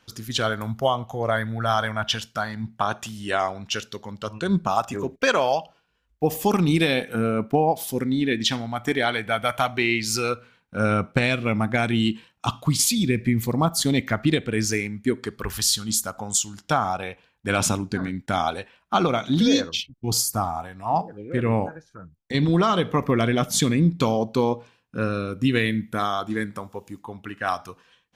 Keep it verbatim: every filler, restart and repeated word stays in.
artificiale non può ancora emulare una certa empatia, un certo contatto empatico, mm. però può fornire, eh, può fornire diciamo, materiale da database eh, per magari acquisire più informazioni e capire per esempio che professionista consultare della salute mentale. Allora lì vero. Ci può stare, no? Vero, però emulare proprio la relazione in toto eh, diventa, diventa un po' più complicato.